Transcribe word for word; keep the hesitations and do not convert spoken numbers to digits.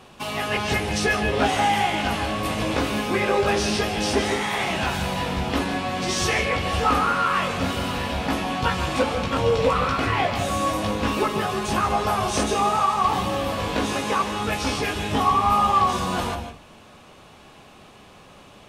In the kitchen rain, with a wishing chain, you say you fly, but don't know why. We're built a tower on a storm, we got fishing balls.